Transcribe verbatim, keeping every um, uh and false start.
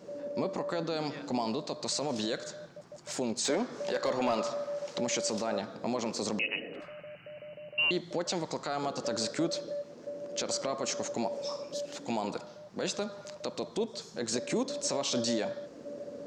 Ми прокидаємо команду, тобто сам об'єкт, функцію, як аргумент, тому що це дані, ми можемо це зробити. І потім викликаємо метод execute через крапочку в, кома... в команди. Бачите? Тобто тут execute – це ваша дія.